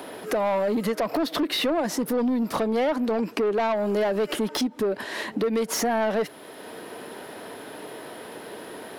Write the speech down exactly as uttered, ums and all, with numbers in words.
Il est en construction, c'est pour nous une première. Donc là, on est avec l'équipe de médecins